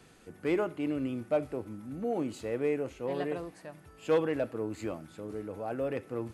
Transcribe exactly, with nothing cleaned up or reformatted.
Pero tiene un impacto muy severo sobre, en la producción. sobre la producción, sobre los valores productivos.